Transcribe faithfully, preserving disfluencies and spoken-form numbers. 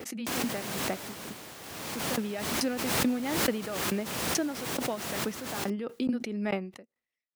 si dice in termini tecnici. Tuttavia ci sono testimonianze di donne che sono sottoposte a questo taglio inutilmente.